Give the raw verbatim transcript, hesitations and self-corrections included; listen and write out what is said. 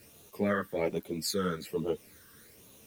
clarify the concerns from her